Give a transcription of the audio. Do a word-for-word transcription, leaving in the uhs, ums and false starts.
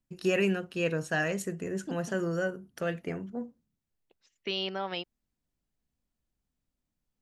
quiero y no quiero, ¿sabes? Si tienes como esa duda todo el tiempo. Sí, no, me